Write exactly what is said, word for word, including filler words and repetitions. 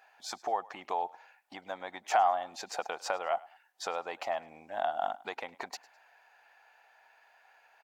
support people, give them a good challenge, et cetera, et cetera, so that they can uh, they can continue.